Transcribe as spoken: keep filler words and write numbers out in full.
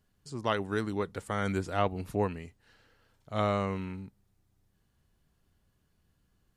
This is like really what defined this album for me. Um,